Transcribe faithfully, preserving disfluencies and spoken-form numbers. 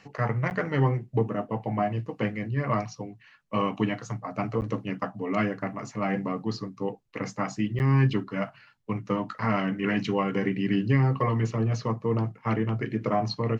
karena kan memang beberapa pemain itu pengennya langsung uh, punya kesempatan tuh untuk nyetak bola ya, karena selain bagus untuk prestasinya juga untuk uh, nilai jual dari dirinya kalau misalnya suatu hari nanti ditransfer